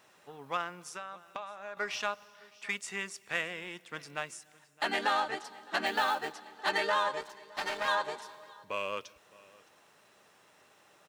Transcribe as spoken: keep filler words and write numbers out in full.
Who runs a barbershop, treats his patrons nice, and they love it, and they love it, and they love it, and they love it. But